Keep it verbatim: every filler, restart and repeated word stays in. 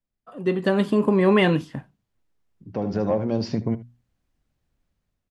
Debitando cinco mil menos, cara. Então dezenove menos cinco mil.